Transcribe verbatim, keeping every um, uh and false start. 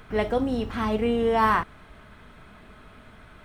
แล้วก็มีพายเรือ